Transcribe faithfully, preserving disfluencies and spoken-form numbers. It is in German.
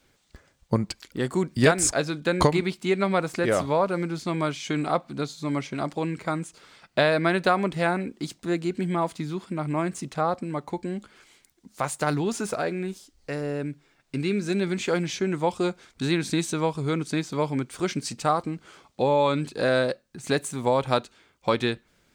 Und ja gut, dann, also dann gebe ich dir nochmal das letzte ja. Wort, damit du es nochmal schön ab, dass du es nochmal schön abrunden kannst. Äh, meine Damen und Herren, ich begebe mich mal auf die Suche nach neuen Zitaten, mal gucken, was da los ist eigentlich. Ähm, in dem Sinne wünsche ich euch eine schöne Woche. Wir sehen uns nächste Woche, hören uns nächste Woche mit frischen Zitaten. Und äh, das letzte Wort hat heute